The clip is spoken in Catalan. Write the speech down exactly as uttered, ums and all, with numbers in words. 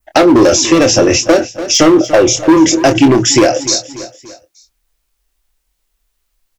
amb l'esfera celeste són els punts equinoccials.